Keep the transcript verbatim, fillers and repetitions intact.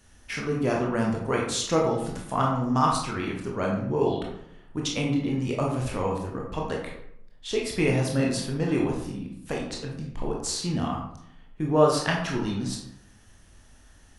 naturally gather round the great struggle for the final mastery of the Roman world, which ended in the overthrow of the Republic. Shakespeare has made us familiar with the fate of the poet Cinna, who was actually